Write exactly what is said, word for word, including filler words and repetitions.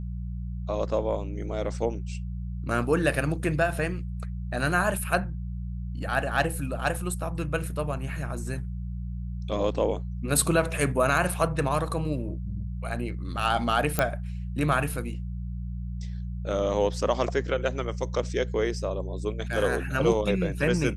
اه طبعا، مين ما يعرفهمش. ما انا بقول لك انا ممكن بقى فاهم. يعني انا عارف حد، عارف عارف عارف الأسطى عبد البلفي طبعا، يحيى عزام. اه طبعا. الناس كلها بتحبه، انا عارف حد معاه رقمه، يعني مع معرفة، ليه معرفة بيه. آه هو بصراحة الفكرة اللي احنا بنفكر فيها كويسة، على ما اظن احنا لو قلنا له احنا هو هيبقى ممكن فاهم انترستد.